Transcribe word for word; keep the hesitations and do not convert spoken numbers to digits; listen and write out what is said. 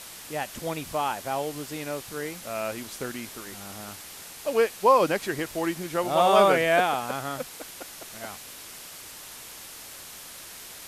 Yeah, twenty-five. How old was he in oh three? Uh, he was thirty-three. Uh-huh. Oh, wait. Whoa, next year hit forty-two trouble oh, one eleven. Oh, yeah. Uh-huh. Yeah.